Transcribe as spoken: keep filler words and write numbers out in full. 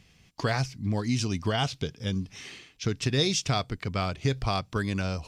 grasp more easily grasp it. And so today's topic about hip hop bringing a